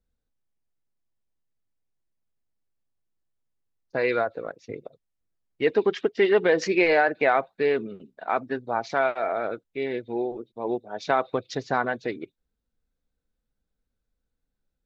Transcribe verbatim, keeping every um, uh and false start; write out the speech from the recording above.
सही बात है भाई, सही बात। ये तो कुछ कुछ चीजें बेसिक है यार, कि आपके आप जिस भाषा अ, के हो, वो भाषा आपको अच्छे से आना चाहिए।